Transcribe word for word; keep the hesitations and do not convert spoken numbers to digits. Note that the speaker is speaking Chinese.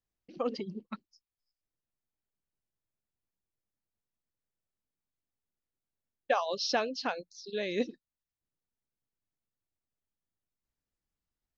有礼貌。小香肠之类的。